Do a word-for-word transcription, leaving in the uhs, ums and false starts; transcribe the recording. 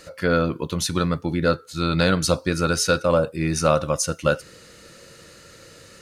tak o tom si budeme povídat nejenom za pět, za deset, ale i za dvacet let.